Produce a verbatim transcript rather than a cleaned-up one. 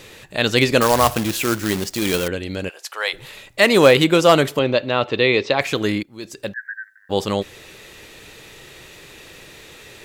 And it's like he's going to run off and do surgery in the studio there at any minute. It's great. Anyway, he goes on to explain that now today it's actually, it's at levels and